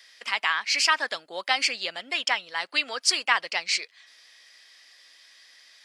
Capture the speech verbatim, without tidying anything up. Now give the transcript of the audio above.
台达是沙特等国干涉也门内战以来规模最大的战事。